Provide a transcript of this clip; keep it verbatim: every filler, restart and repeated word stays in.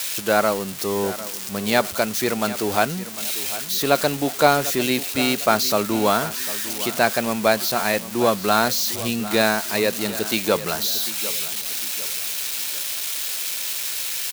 Saudara untuk menyiapkan firman Tuhan, silakan buka Filipi pasal dua. Kita akan membaca ayat dua belas hingga ayat yang ke tiga belas.